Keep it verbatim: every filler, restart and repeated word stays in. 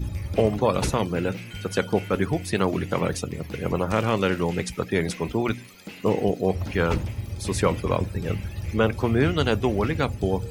om bara samhället så att säga kopplade ihop sina olika verksamheter. Jag menar, här handlar det då om exploateringskontoret och, och, och eh, socialförvaltningen. Men kommunerna är dåliga på